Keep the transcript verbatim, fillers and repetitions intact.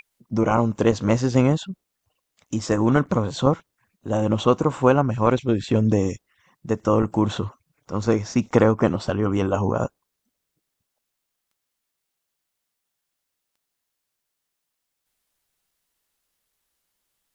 Duraron tres meses en eso y según el profesor, la de nosotros fue la mejor exposición de, de todo el curso. Entonces sí creo que nos salió bien la jugada.